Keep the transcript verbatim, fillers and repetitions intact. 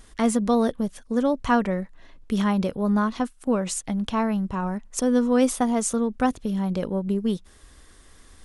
as a bullet with little powder behind it will not have force and carrying power, so the voice that has little breath behind it will be weak.